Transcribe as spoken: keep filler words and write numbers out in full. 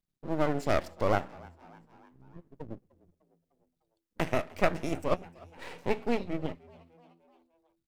una lucertola. Capito? E quindi